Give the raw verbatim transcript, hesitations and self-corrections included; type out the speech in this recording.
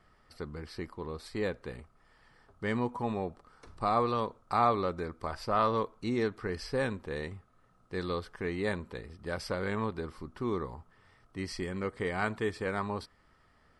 Hasta versículo siete. Vemos como Pablo habla del pasado y el presente de los creyentes. Ya sabemos del futuro, diciendo que antes éramos